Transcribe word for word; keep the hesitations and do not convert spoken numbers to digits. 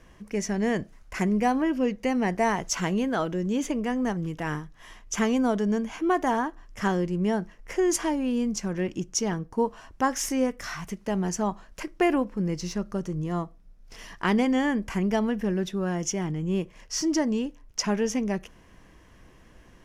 께서는 단감을 볼 때마다 장인 어른이 생각납니다. 장인 어른은 해마다 가을이면 큰 사위인 저를 잊지 않고 박스에 가득 담아서 택배로 보내주셨거든요. 아내는 단감을 별로 좋아하지 않으니 순전히 저를 생각해